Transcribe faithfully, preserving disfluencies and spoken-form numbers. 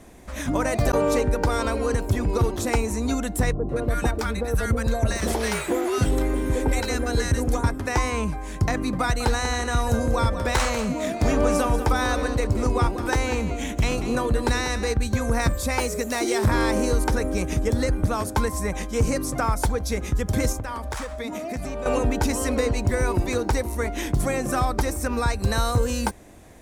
Or that Dolce Gabbana with a few gold chains. And you the type of girl that probably deserve a new last name. They never let us do our thing. Everybody lying on who I bang. We was on fire but they blew our flame. Ain't no denying, baby, you have changed. Cause now your high heels clicking, your lip gloss glistening, your hips start switching, you're pissed off tripping. Cause even when we kissing, baby girl, feel different. Friends all diss him like, no, he